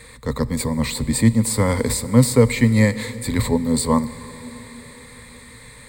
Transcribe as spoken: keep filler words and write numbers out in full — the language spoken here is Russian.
Как отметила наша собеседница, эс эм эс-сообщения, телефонные звонки.